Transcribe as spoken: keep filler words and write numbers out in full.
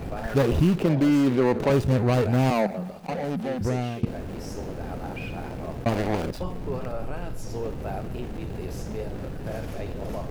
that he can be the replacement right now on A J Brown. Akkor a Rácz Zoltán építészmérnök tervei alapján